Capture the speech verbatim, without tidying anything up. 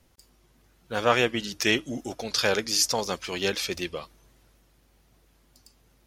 L'invariabilité ou au contraire l'existence d'un pluriel fait débat.